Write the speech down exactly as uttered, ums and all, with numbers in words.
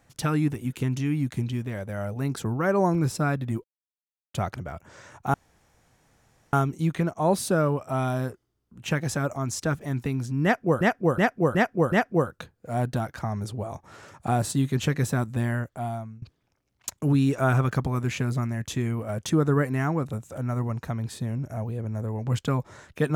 tell you that you can do, you can do there. There are links right along the side to do what we're talking about. Uh, um, you can also uh, check us out on Stuff and Things Network, Network, Network, Network, Network uh, dot com as well. Uh, so you can check us out there. Um, we uh, have a couple other shows on there too. Uh, two other right now with another one coming soon. Uh, we have another one. We're still getting